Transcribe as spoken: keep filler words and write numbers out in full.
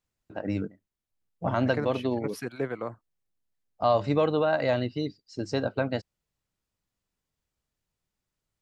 تقريبا يعني. اه احنا وعندك كده ماشيين في برضو نفس الليفل، اه. اه في برضو بقى يعني في سلسله افلام كانت